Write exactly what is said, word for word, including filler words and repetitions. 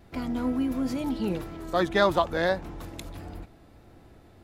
I know we was in here. Those girls up there,